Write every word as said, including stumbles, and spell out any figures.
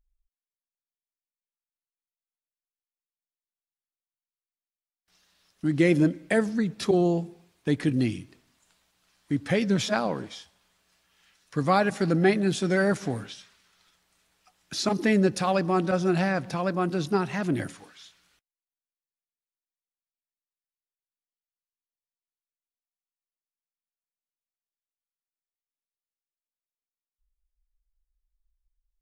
We gave them every tool they could need. We paid their salaries, provided for the maintenance of their Air Force, something the Taliban doesn't have. Taliban does not have an Air Force.